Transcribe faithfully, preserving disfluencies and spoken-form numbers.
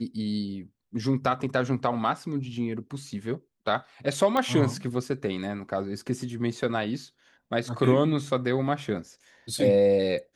e, e juntar, tentar juntar o máximo de dinheiro possível, tá? É só uma chance uhum. que você tem, né? No caso, eu esqueci de mencionar isso, mas okay. Cronos só deu uma chance. Sim. É,